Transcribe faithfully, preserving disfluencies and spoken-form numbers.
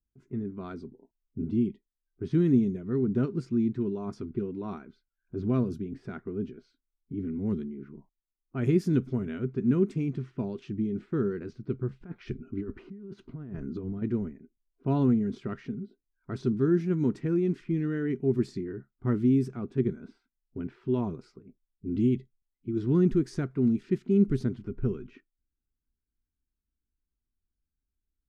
inadvisable. Indeed, pursuing the endeavor would doubtless lead to a loss of guild lives, as well as being sacrilegious, even more than usual. I hasten to point out that no taint of fault should be inferred as to the perfection of your peerless plans, O my Doyen. Following your instructions, our subversion of Motelian funerary overseer, Parviz Altigonus, went flawlessly. Indeed, he was willing to accept only fifteen percent of the pillage,